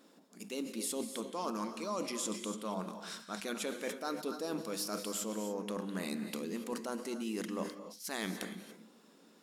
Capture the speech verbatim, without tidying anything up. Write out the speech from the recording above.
ai tempi sottotono, anche oggi sottotono, ma che per tanto tempo è stato solo tormento, ed è importante dirlo sempre.